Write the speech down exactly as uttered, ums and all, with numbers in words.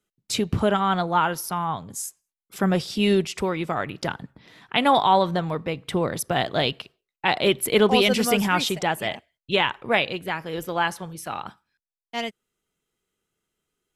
to put on a lot of songs from a huge tour you've already done? I know all of them were big tours, but like it's it'll be also interesting how recent, she does it. Yeah. yeah, right, exactly. It was the last one we saw. And it